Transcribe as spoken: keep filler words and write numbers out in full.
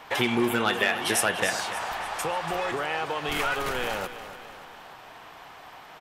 Keep moving like that, just like that. twelve more grab on the other end.